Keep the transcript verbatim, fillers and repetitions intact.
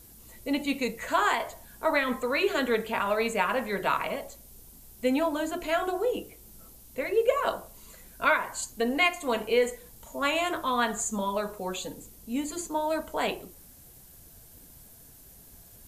then if you could cut around three hundred calories out of your diet, then you'll lose a pound a week. There you go. All right, the next one is plan on smaller portions. Use a smaller plate.